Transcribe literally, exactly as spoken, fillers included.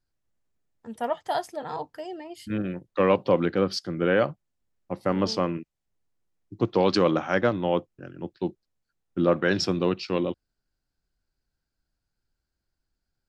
انت رحت اصلا؟ اه، اوكي ماشي. امم جربته قبل كده في اسكندريه. حرفيا مم. مثلا كنت فاضي ولا حاجه، نقعد يعني نطلب ال أربعين سندوتش ولا